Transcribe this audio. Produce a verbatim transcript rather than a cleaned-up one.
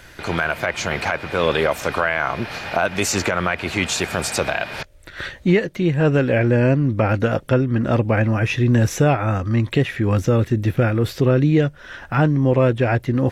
manufacturing capability off the ground, uh, this is going to make a huge difference to that. يأتي هذا الإعلان بعد أقل من أربع وعشرين ساعة من كشف وزارة الدفاع الأسترالية عن مراجعة